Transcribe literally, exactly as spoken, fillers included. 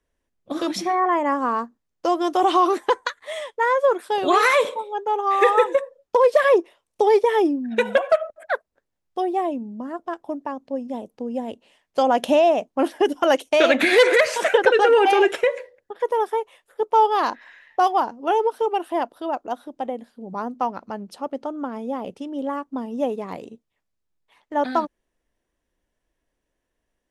โอ้คือไม่ใช่อะไรนะคะตัวเงินตัวทองล่าสุดเคยวิ่งว้ายตัวเงินตัวทองตัวใหญ่ตัวใหญ่มากตัวใหญ่มากปะคนปางตัวใหญ่ตัวใหญ่จระเข้มันคือจระเข้จระเข้มันคือจก็เลยจะบอกระเข้จระเข้มันคือจระเข้คือตองอ่ะตองอ่ะเวลามันคือมันขยับคือแบบแล้วคือประเด็นคือหมู่บ้านตองอ่ะมันชอบเป็นต้นไม้ใหญ่ที่มีรากไม้ใหญ่ๆแล้วตอง อ่า